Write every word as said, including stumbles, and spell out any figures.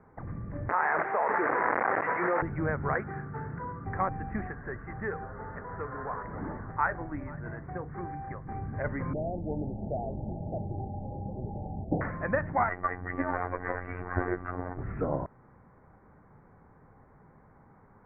Hi, I'm Saul Goodman. Did you know that you have rights? The Constitution says you do, and so do I. I believe that until proven guilty, every man, woman, and child is protected. And that's why I bring you Albuquerque. Saul.